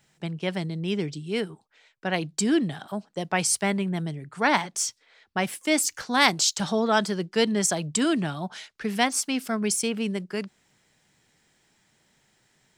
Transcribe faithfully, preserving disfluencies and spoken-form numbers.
been given, and neither do you. But I do know that by spending them in regret, my fist clenched to hold on to the goodness I do know prevents me from receiving the good